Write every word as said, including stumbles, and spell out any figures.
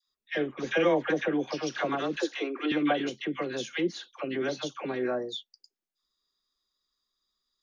El crucero ofrece lujosos camarotes que incluyen varios tipos de suites con diversas comodidades.